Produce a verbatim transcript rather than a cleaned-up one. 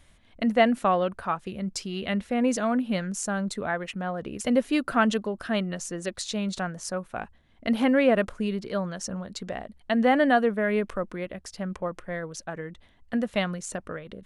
And then followed coffee and tea, and Fanny's own hymns sung to Irish melodies, and a few conjugal kindnesses exchanged on the sofa, and Henrietta pleaded illness and went to bed. And then another very appropriate extempore prayer was uttered, and the family separated.